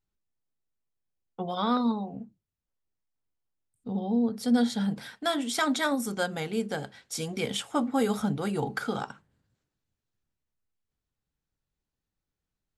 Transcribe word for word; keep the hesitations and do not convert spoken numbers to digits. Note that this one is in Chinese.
哇哦，哦，真的是很，那像这样子的美丽的景点，是会不会有很多游客啊？